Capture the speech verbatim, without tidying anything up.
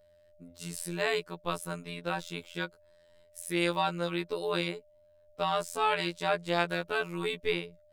जिसलै इक पसंदीदा शिक्षक सेवानिवृत्त होए तां साढ़े चा जैदातर रोई पे।